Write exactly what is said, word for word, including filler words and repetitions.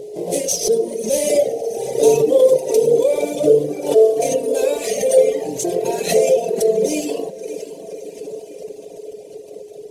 It's a man, I want the world in my hands. I hate to leave.